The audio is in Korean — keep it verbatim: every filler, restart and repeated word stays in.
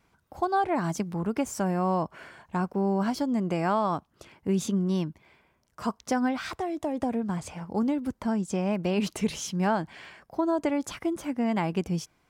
코너를 아직 모르겠어요. 라고 하셨는데요. 의식님, 걱정을 하덜덜덜을 마세요. 오늘부터 이제 매일 들으시면 코너들을 차근차근 알게 되시,